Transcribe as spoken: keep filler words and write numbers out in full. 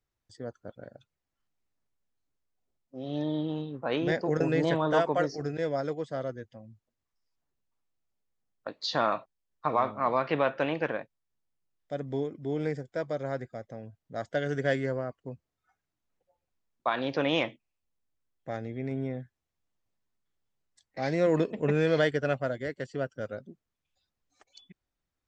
ऐसी बात कर रहा है यार। हम्म भाई मैं तो उड़ नहीं उड़ने वालों सकता को पर भी। उड़ने वालों को सहारा देता हूँ। अच्छा, हवा हाँ। हवा की बात तो नहीं कर रहे? पर बोल बोल नहीं सकता पर राह दिखाता हूँ। रास्ता कैसे दिखाएगी हवा आपको? पानी तो नहीं है? पानी भी नहीं है। पानी और उड़, उड़ने में भाई कितना फर्क है, कैसी बात कर रहा है तू?